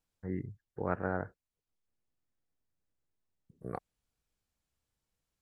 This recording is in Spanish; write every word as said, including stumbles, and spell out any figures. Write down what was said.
Ahí, toda rara. No.